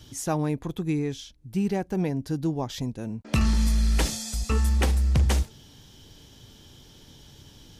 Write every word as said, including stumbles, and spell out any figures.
São em português, diretamente de Washington.